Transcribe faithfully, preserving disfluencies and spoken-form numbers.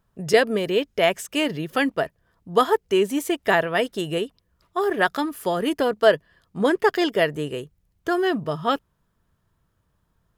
جب میرے ٹیکس کے ری فنڈ پر بہت تیزی سے کارروائی کی گئی اور رقم فوری طور پر منتقل کر دی گئی تو میں بہت